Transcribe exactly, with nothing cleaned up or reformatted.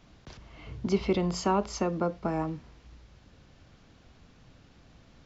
дифференциация б п